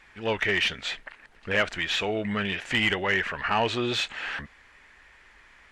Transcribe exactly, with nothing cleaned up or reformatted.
locations. They have to be so many feet away from houses.